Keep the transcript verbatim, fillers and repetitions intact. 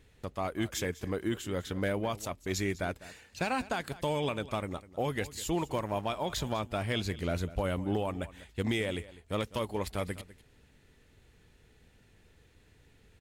yksi seitsemän yksi yhdeksän meidän WhatsAppiin siitä, että särähtääkö tollainen tarina oikeasti sun korvaan vai onko se vaan tää helsinkiläisen pojan luonne ja mieli, jolle toi kuulostaa jotenkin